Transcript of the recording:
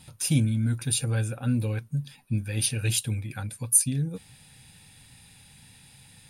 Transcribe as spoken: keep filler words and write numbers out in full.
Martini möglicherweise andeuten, in welche Richtung die Antwort zielen wird?